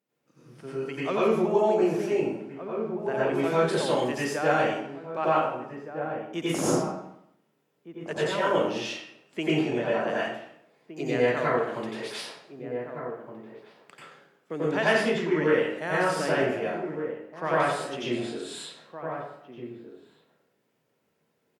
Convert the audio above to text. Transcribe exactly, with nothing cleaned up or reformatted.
the, the overwhelming thing that we focus on this day, but it's a challenge thinking about that in our current context. From the passage we read, our Saviour, Christ Jesus,